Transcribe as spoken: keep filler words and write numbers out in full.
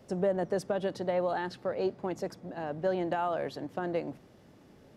It's been that this budget today will ask for eight point six billion dollars in funding